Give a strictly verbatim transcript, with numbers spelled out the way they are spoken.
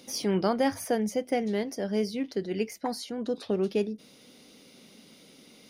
La création d'Anderson Settlement résulte de l'expansion d'autres localités.